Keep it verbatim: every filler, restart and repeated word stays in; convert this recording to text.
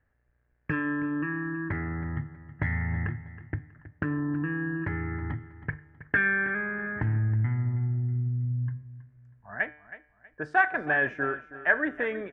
All right. The second measure, everything